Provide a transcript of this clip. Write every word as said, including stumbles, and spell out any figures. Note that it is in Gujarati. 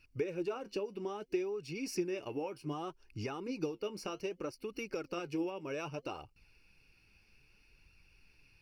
બે હજાર ચૌદમાં તેઓ ઝી સિને એવોર્ડ્સમાં યામી ગૌતમ સાથે પ્રસ્તુતિ કરતા જોવા મળ્યા હતા.